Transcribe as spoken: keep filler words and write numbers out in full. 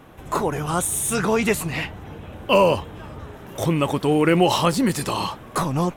これはすごいですね。ああ、こんなこと俺も初めてだ。この